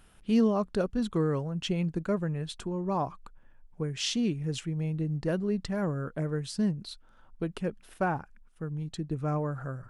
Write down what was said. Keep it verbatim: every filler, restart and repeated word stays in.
He locked up his girl and chained the governess to a rock, where she has remained in deadly terror ever since, but kept fat for me to devour her.